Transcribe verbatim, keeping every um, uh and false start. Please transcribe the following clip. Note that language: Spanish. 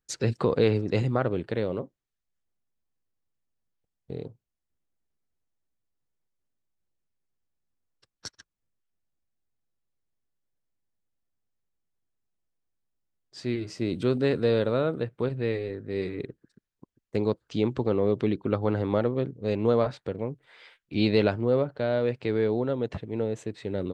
Es, co- es- es de Marvel, creo, ¿no? Eh, sí, sí. Yo de, de verdad, después de, de... Tengo tiempo que no veo películas buenas de Marvel, de nuevas, perdón. Y de las nuevas, cada vez que veo una me termino decepcionando.